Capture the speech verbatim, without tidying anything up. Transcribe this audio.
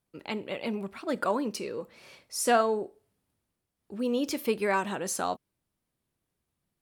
and and we're probably going to. So we need to figure out how to solve